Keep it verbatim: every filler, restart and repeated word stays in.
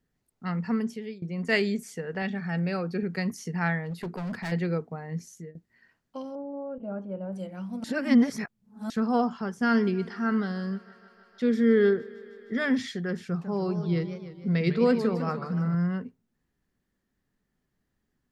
嗯，他们其实已经在一起了，但是还没有就是跟其他人去公开这个关系。哦，了解了解。然后呢？这个那小时候好像离他们就是认识的时候也没多久吧，可能